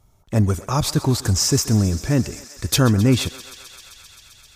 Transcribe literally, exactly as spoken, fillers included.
And with obstacles consistently impending, determination